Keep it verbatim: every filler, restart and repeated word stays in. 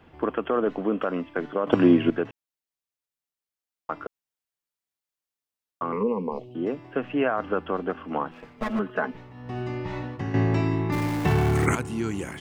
Purtător de cuvânt al Inspectoratului Județean în luna martie să fie arzător de frumoase. La mulți ani! Radio Iași.